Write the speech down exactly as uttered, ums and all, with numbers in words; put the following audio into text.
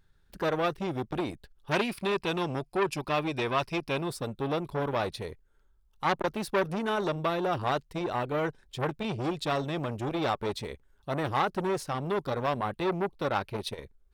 કરવાથી વિપરીત, હરીફને તેનો મુક્કો ચૂકાવી દેવાથી તેનું સંતુલન ખોરવાય છે. આ પ્રતિસ્પર્ધીના લંબાયેલા હાથથી આગળ ઝડપી હિલચાલને મંજૂરી આપે છે અને હાથને સામનો કરવા માટે મુક્ત રાખે છે.